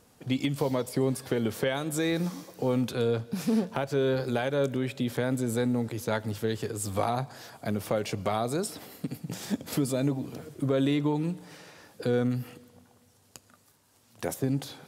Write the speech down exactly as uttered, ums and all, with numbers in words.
die Informationsquelle Fernsehen und äh, hatte leider durch die Fernsehsendung, ich sage nicht welche es war, eine falsche Basis für seine Überlegungen. Ähm, das sind